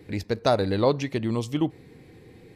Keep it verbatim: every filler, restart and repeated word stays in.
rispettare le logiche di uno sviluppo